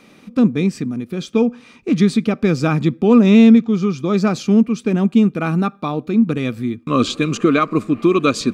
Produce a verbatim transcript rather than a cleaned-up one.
também se manifestou e disse que, apesar de polêmicos, os dois assuntos terão que entrar na pauta em breve. Nós temos que olhar para o futuro da cidade.